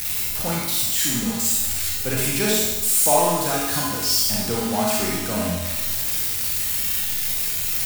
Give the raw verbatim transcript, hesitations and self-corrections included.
point to move. But if you just follow that compass and don't watch where you're going,